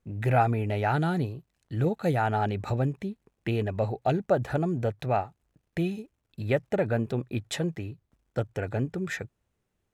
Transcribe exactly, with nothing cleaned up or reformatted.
ग्रामीणयानानि लोकयानानि भवन्ति तेन बहु अल्पधनं दत्त्वा ते यत्र गन्तुम् इच्छन्ति तत्र गन्तुं शक्